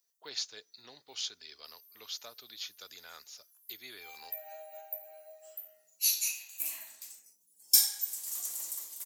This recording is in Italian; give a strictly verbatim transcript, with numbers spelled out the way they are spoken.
Queste non possedevano lo stato di cittadinanza e vivevano